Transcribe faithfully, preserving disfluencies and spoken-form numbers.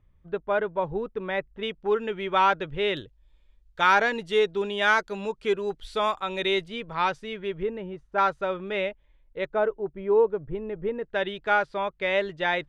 शब्द पर बहुत मैत्रीपूर्ण विवाद भेल, कारण जे दुनियाक मुख्य रूपसँ अंग्रेजी भाषी विभिन्न हिस्सासभमे एकर उपयोग भिन्न भिन्न तरीकासँ कयल जाइत